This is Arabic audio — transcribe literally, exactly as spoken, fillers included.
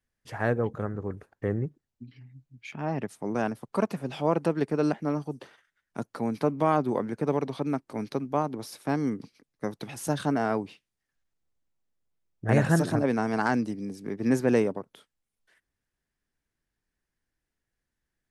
شهاده والكلام ده كله، فاهمني؟ مش عارف والله، يعني فكرت في الحوار ده قبل كده اللي احنا ناخد اكونتات بعض، وقبل كده برضو خدنا اكونتات بعض، بس فاهم كنت بحسها خانقة قوي. ما يعني هي بحسها خانقه خانقة من من عندي، بالنسبة بالنسبة ليا برضو.